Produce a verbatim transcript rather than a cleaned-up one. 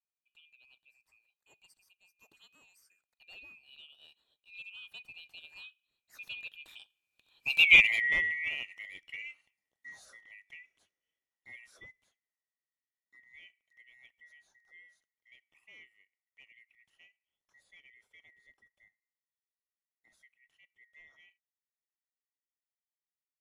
Parce que c'est pas top réponse. Ah bah non, le droit en fait il intervient sous forme de contrat. C'est-à-dire un moment avec sous l'entente ou la faute, mais que le règle suppose les preuves derrière le contrat pour faire et le faire exécuter. Ce contrat peut paraître